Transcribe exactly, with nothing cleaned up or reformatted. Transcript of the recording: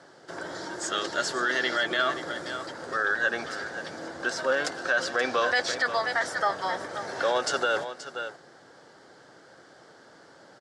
So that's where we're heading right now. We're heading this way, past Rainbow. Vegetable Festival. Going to the, going to the